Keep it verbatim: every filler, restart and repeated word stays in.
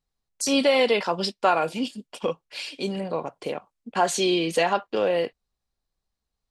"지대를 가고 싶다."라는 생각도 있는 것 같아요. 다시 이제 학교에